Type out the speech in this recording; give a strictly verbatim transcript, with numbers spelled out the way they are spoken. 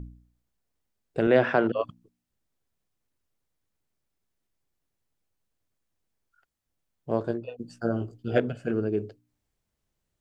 كان ليها حل اه. هو كان جامد، بصراحة كنت بحب الفيلم ده جدا.